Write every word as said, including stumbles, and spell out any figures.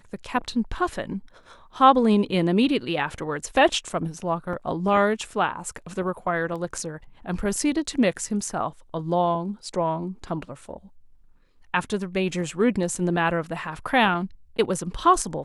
the Captain Puffin, hobbling in immediately afterwards, fetched from his locker a large flask of the required elixir and proceeded to mix himself a long, strong tumblerful. After the Major's rudeness in the matter of the half-crown, it was impossible